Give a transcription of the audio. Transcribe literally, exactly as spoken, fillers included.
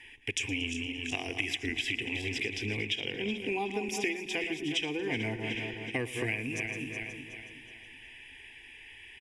between uh, these groups who don't always get to know each other. And a lot of them stayed in touch with each other and are, are friends.